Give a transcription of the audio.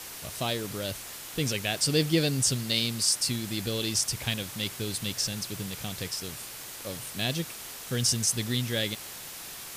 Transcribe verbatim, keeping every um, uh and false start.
uh, fire breath, things like that. So they've given some names to the abilities to kind of make those make sense within the context of, of Magic. For instance, the green dragon